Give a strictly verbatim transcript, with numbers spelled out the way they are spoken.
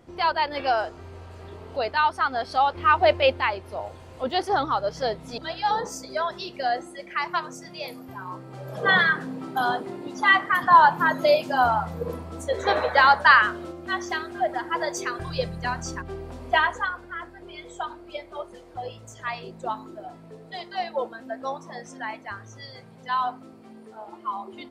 掉在那个轨道上的时候，它会被带走。我觉得是很好的设计。我们又使用一格式开放式链条。那呃，你现在看到了它这个尺寸比较大，那相对的它的强度也比较强，加上它这边双边都是可以拆装的，所以对于我们的工程师来讲是比较呃好去